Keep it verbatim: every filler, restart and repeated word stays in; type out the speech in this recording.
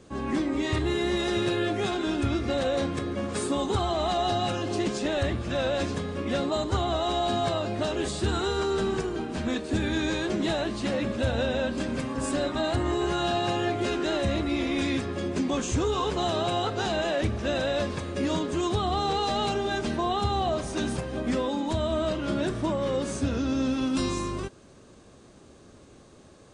Gün gelir gönülde solar çiçekler, yalana karışır bütün gerçekler. Sevenler gideni boşuna bekler, yolcular vefasız, yollar vefasız.